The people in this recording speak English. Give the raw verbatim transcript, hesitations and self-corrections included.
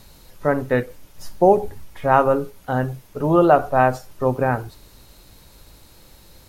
fronted sport, travel and rural affairs programs.